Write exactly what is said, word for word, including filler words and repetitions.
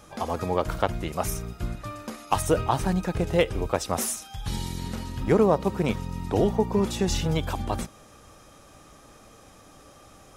雨雲がかかっています。明日朝にかけて動かします。夜は特に東北を中心に活発。